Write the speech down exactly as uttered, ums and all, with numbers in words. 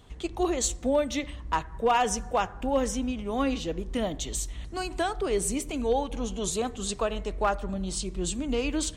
que corresponde a quase quatorze milhões de habitantes. No entanto, existem outros duzentos e quarenta e quatro municípios mineiros